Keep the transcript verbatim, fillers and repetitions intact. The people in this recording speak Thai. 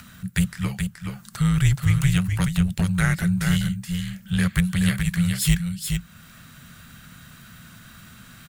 ติดลบเธอรีบวิ่งไปยังประตูตรงหน้าทันทีแล้วเป็นไปอย่างที่เธอคิด